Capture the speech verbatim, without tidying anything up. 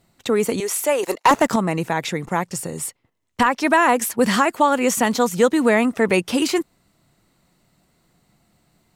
factories that use safe and ethical manufacturing practices. Pack your bags with high-quality essentials you'll be wearing for vacation